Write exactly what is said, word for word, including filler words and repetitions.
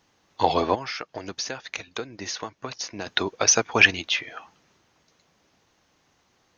En revanche, on observe qu'elle donne des soins post-nataux à sa progéniture.